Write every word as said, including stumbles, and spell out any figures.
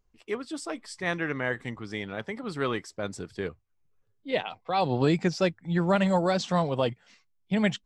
it was just like standard American cuisine. And I think it was really expensive too. Yeah, probably. Cause like you're running a restaurant with like, you know how much